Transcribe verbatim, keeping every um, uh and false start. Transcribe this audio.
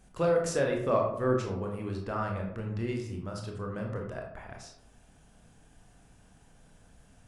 Cleric said he thought Virgil, when he was dying at Brindisi, must have remembered that passage.